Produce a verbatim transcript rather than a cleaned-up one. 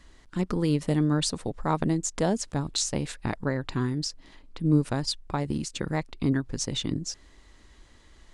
I believe that a merciful providence does vouchsafe at rare times to move us by these direct interpositions.